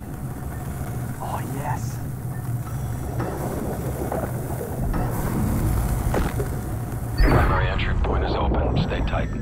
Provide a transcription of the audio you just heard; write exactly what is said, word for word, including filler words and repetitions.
Oh, yes. Primary entry point is open. Stay tight.